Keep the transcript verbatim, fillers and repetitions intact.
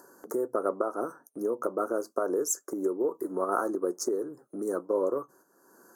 Ke Kabaka nyo Kabaka's Palace kiyubo i mwaka alip acel mia aboro